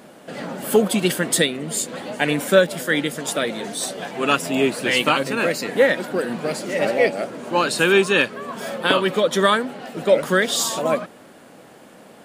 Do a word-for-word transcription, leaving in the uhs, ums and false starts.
forty different teams and in thirty-three different stadiums. Well, that's a useless fact, isn't it? Yeah. That's pretty impressive. Yeah, it's good. Like right, so who's here? Uh, we've got Jerome, we've got Chris. Hello.